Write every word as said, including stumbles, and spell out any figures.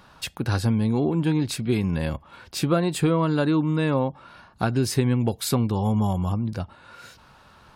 식구 다섯 명이 온종일 집에 있네요. 집안이 조용할 날이 없네요. 아들 세 명 먹성도 어마어마합니다.